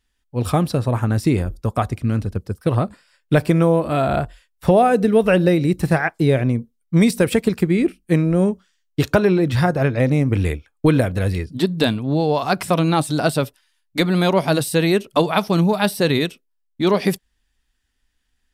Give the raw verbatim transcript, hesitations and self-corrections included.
والخامسة صراحة ناسيها، توقعتك إنه أنت تذكرها، لكنه فوائد الوضع الليلي تتع... يعني ميزته بشكل كبير إنه يقلل الإجهاد على العينين بالليل، ولا عبد العزيز؟ جدا. وأكثر الناس للأسف قبل ما يروح على السرير أو عفوا هو على السرير يروح يفت...